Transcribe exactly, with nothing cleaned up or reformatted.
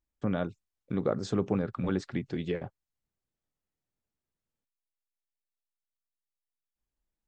personal, en lugar de solo poner como el escrito y ya.